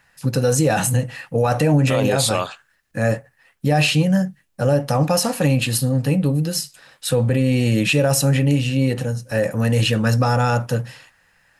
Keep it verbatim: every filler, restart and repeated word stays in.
fruta das I As, né? Ou até onde a Olha I A vai. só. É. E a China, ela está um passo à frente, isso não tem dúvidas, sobre geração de energia, trans- é, uma energia mais barata.